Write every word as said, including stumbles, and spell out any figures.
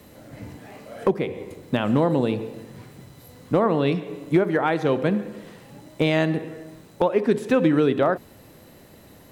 Okay, now normally, normally you have your eyes open and, well, it could still be really dark.